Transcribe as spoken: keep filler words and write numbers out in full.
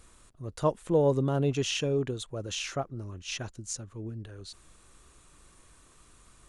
On the top floor, the manager showed us where the shrapnel had shattered several windows.